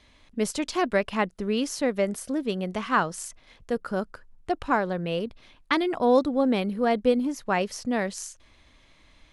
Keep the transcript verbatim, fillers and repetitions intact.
Mister Tebrick had three servants living in the house, the cook, the parlour maid, and an old woman who had been his wife's nurse.